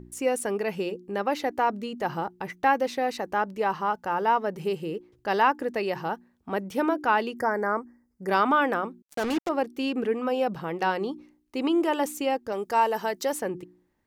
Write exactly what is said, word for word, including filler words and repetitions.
स्य सङ्ग्रहे नवशताब्दीतः अष्टादश शताब्द्याः कालावधेः कलाकृतयः, मध्यमकालिकानां ग्रामाणां समीपवर्ति मृण्मय भाण्डानि, तिमिङ्गलस्य कङ्कालः च सन्ति।